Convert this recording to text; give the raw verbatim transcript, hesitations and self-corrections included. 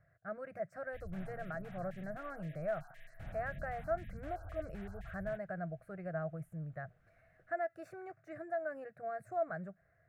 아무리 대처를 해도 문제는 많이 벌어지는 상황인데요. 대학가에선 등록금 일부 반환에 관한 목소리가 나오고 있습니다. 한 학기 십육 주 현장 강의를 통한 수업 만족